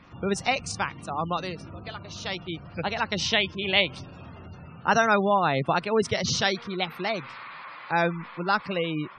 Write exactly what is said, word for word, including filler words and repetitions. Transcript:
With this X Factor, I'm like this. I get like a shaky, I get like a shaky leg. I don't know why, but I always get a shaky left leg. Um, well, luckily,